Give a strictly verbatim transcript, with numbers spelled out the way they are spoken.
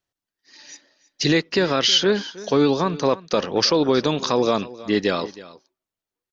Тилекке каршы коюлган талаптар ошол бойдон калган, — деди ал.